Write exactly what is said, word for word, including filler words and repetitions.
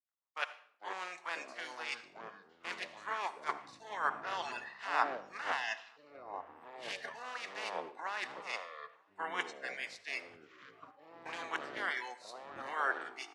but moon went too late, and it drove the poor bellman half mad. He could only beg bribe pay, for which I may state no material word could be